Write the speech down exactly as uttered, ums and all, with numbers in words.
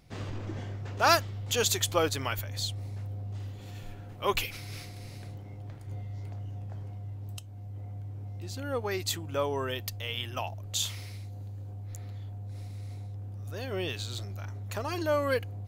That just explodes in my face. Okay. Is there a way to lower it a lot? There is, isn't there? Can I lower it